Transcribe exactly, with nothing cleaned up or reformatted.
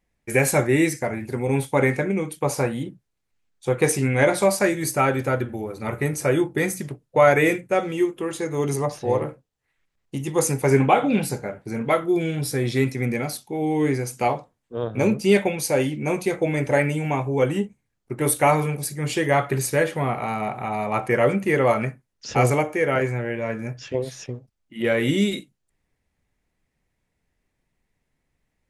Mas dessa vez, cara, ele demorou uns quarenta minutos pra sair. Só que assim, não era só sair do estádio e estar de boas. Na hora que a gente saiu, pensa, tipo, quarenta mil torcedores lá Sim. fora. E, tipo assim, fazendo bagunça, cara. Fazendo bagunça e gente vendendo as coisas tal. Não Aham. tinha como sair, não tinha como entrar em nenhuma rua ali, porque os carros não conseguiam chegar, porque eles fecham a, a, a lateral inteira lá, né? As Sim. laterais, na verdade, né? Sim, sim. E aí,